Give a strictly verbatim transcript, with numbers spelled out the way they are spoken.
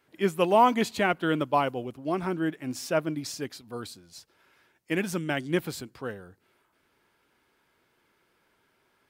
is the longest chapter in the Bible with one hundred seventy-six verses, and it is a magnificent prayer.